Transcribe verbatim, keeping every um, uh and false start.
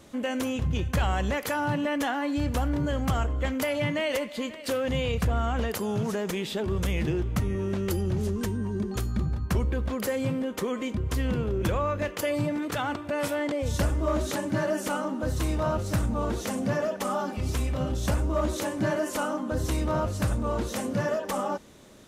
നീക്കി കാലകാലനായി വന്ന് മാർക്കണ്ഡേയനെ രക്ഷിച്ചോനെ കാളകൂടെ വിഷവുമെടുത്തു കുട്ടുകുടയങ്ങ് കുടിച്ചു ലോകത്തെയും കാത്തവനെ ശംഭോ ശങ്കര സാംബ ശിവ ശംഭോ ശങ്കര പാഹി ശിവ ശംഭോ ശങ്കര സാംബ ശിവ ശംഭോ ശങ്കര